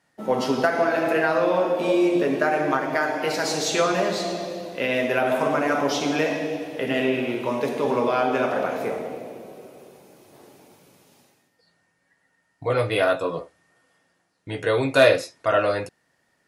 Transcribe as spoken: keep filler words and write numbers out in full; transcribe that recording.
Consultar con el entrenador e intentar enmarcar esas sesiones eh, de la mejor manera posible en el contexto global de la preparación. Buenos días a todos. Mi pregunta es, para los entrenadores,